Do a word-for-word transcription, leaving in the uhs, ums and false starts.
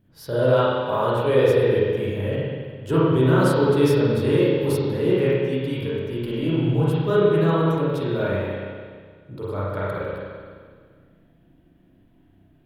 Sir, आप पाँचवें ऐसे व्यक्ति हैं जो बिना सोचे समझे उस नए व्यक्ति की गलती के लिए मुझ पर बिना मतलब चिल्लाए हैं। दुकान का क्लर्क।